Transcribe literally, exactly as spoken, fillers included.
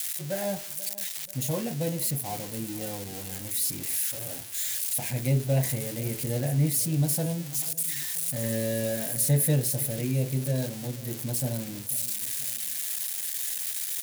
بقى مش هقول لك بقى نفسي في عربية ولا نفسي في في حاجات بقى خيالية كده، لا نفسي مثلا آه، أسافر سفرية كده لمدة مثلا